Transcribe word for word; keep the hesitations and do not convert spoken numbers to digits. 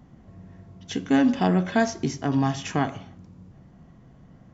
Chicken Paprikas is a must try.